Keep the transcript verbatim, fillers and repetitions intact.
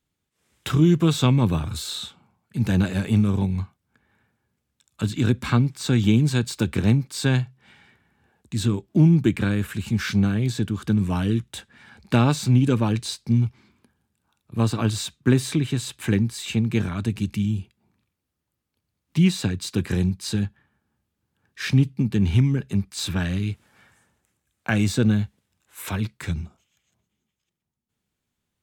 Trüber Sommer war's in deiner Erinnerung, als ihre Panzer jenseits der Grenze dieser unbegreiflichen Schneise durch den Wald das niederwalzten, was als blässliches Pflänzchen gerade gedieh. Diesseits der Grenze schnitten den Himmel entzwei eiserne Falken.